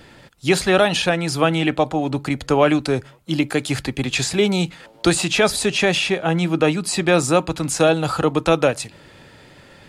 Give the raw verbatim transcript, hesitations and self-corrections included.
Если раньше они звонили по поводу криптовалюты или каких-то перечислений, то сейчас все чаще они выдают себя за потенциальных работодателей.